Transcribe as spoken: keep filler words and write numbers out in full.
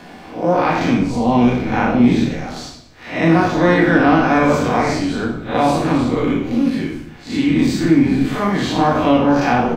Well, iTunes, along with Apple Music apps. And not to worry if you're a non-iOS device user, it also comes with Bluetooth, so you can stream music from your smartphone or tablet.